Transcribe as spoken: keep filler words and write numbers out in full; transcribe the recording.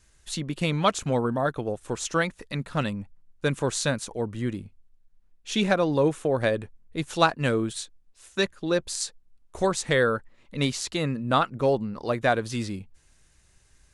she became much more remarkable for strength and cunning than for sense or beauty. She had a low forehead, a flat nose, thick lips, coarse hair, and a skin not golden like that of Zizi.